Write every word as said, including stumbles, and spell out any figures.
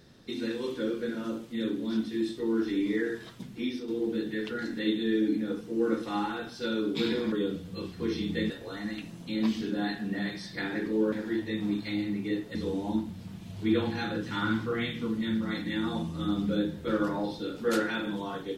They look to open up, you know, one, two stores a year. He's a little bit different. They do, you know, four to five. So we're doing of, of pushing things Atlantic into that next category, everything we can to get it along. We don't have a time frame from him right now, um, but but are also we're having a lot of good